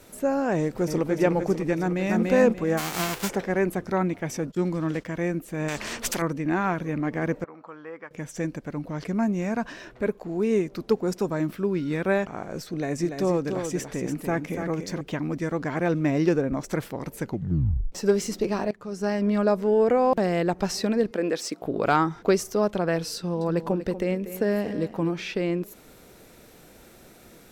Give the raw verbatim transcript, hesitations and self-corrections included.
E questo lo vediamo quotidianamente, poi a, a questa carenza cronica si aggiungono le carenze straordinarie, magari per un collega che è assente per un qualche maniera, per cui tutto questo va a influire uh, sull'esito dell'assistenza, dell'assistenza che, che cerchiamo di erogare al meglio delle nostre forze comuni. Se dovessi spiegare cos'è il mio lavoro, è la passione del prendersi cura, questo attraverso le competenze, le conoscenze.